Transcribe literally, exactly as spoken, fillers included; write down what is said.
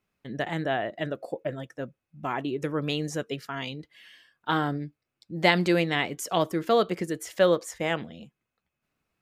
and the and the and the and like the body, the remains that they find, um, them doing that, it's all through Philip because it's Philip's family.